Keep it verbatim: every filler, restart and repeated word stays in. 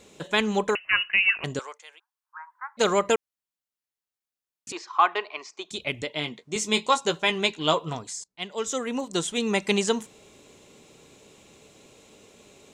The fan motor and the rotary. The rotor is hardened and sticky at the end. This may cause the fan make loud noise. And also remove the swing mechanism.